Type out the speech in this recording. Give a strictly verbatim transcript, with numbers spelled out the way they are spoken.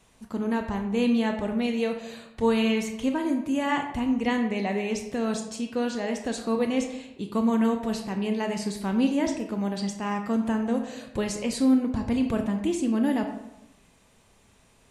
con una pandemia por medio, pues qué valentía tan grande la de estos chicos, la de estos jóvenes y cómo no, pues también la de sus familias, que como nos está contando, pues es un papel importantísimo, ¿no? El